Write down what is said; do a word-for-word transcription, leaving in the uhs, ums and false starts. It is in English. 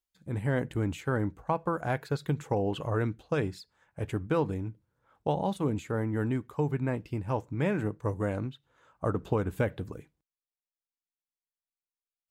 inherent to ensuring proper access controls are in place at your building, while also ensuring your new COVID nineteen health management programs are deployed effectively.